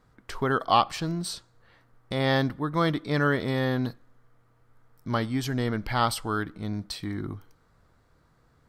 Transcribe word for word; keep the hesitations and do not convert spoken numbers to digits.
Twitter options, and we're going to enter in my username and password into